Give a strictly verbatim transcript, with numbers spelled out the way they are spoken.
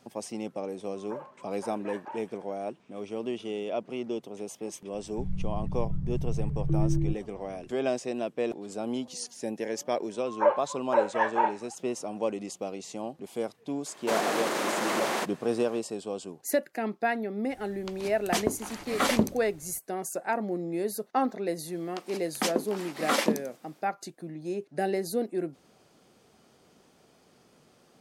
Fasciné par les oiseaux, par exemple l'aigle royal. Mais aujourd'hui, j'ai appris d'autres espèces d'oiseaux qui ont encore d'autres importances que l'aigle royal. Je vais lancer un appel aux amis qui ne s'intéressent pas aux oiseaux, pas seulement les oiseaux, les espèces en voie de disparition, de faire tout ce qui est à leur possible, de préserver ces oiseaux. Cette campagne met en lumière la nécessité d'une coexistence harmonieuse entre les humains et les oiseaux migrateurs, en particulier dans les zones urbaines.